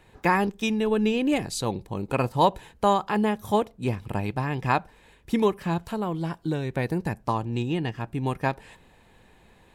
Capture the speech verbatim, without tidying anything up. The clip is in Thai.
การกินในวันนี้เนี่ยส่งผลกระทบต่ออนาคตอย่างไรบ้างครับพี่มดครับถ้าเราละเลยไปตั้งแต่ตอนนี้นะครับพี่มดครับ